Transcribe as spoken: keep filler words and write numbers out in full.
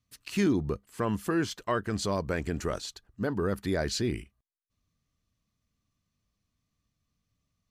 Cube from First Arkansas Bank and Trust. Member F D I C.